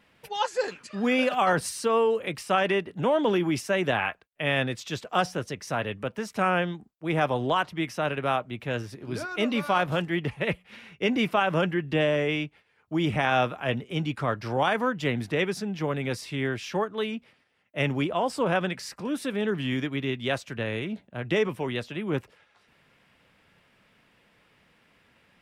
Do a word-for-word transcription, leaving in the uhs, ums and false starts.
wasn't. We are so excited. Normally we say that, and it's just us that's excited. But this time we have a lot to be excited about because it was yeah, Indy five hundred day. Indy five hundred day. We have an IndyCar driver, James Davison, joining us here shortly. And we also have an exclusive interview that we did yesterday, a day before yesterday, with